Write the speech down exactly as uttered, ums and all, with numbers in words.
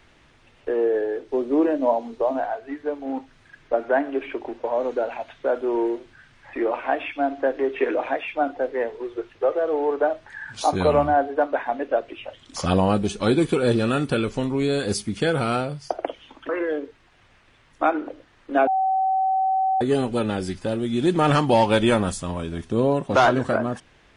حضور نوآموزان عزیزمون و زنگ شکوفه ها رو در هفتصد و سی و هشت منطقه چهل و هشت منطقه امروز به صدا در آوردم. همکاران عزیزم به همه تبریک هستم. سلامت باشید. آقای دکتر احیانا تلفن روی اسپیکر هست؟ من نز... اگه مقدار نزدیکتر بگیرید. من هم باقریان هستم آقای دکتر. خوشحالم خدمت